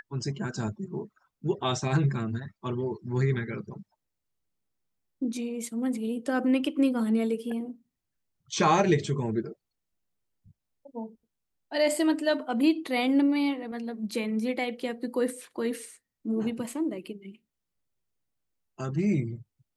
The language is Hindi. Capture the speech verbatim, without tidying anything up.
उनसे क्या चाहते हो, वो आसान काम है और वो वही मैं करता हूँ। जी, समझ गई। तो आपने कितनी कहानियाँ लिखी हैं? चार लिख चुका हूँ अभी तक। ओह! और ऐसे मतलब अभी ट्रेंड में मतलब जेन ज़ी टाइप की आपकी कोई फ कोई फ मूवी पसंद है कि नहीं? अभी